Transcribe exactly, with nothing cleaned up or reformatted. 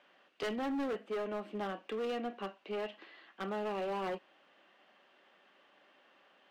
Dyna newyddion ofnadwy yn y papur am yr A I.